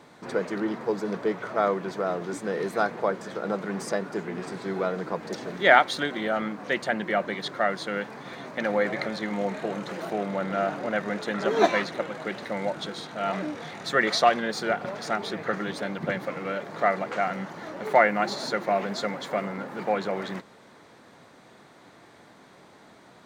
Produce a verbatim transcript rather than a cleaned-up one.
twenty really pulls in a big crowd as well, doesn't it? Is that quite another incentive really to do well in the competition? Yeah, absolutely. Um, they tend to be our biggest crowd, so in a way it becomes even more important to perform when uh, when everyone turns up and pays a couple of quid to come and watch us. Um, it's really exciting, and it's, a, it's an absolute privilege then to play in front of a crowd like that, and the Friday nights so far have been so much fun, and the, the boys always enjoy.